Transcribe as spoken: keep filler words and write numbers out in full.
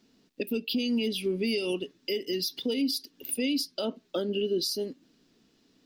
If a king is revealed, it is placed face up under the center